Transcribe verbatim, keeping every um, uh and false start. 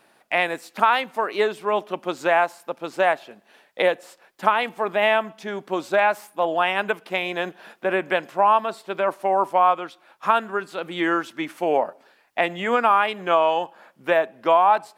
And it's time for Israel to possess the possession. It's time for them to possess the land of Canaan that had been promised to their forefathers hundreds of years before. And you and I know that God's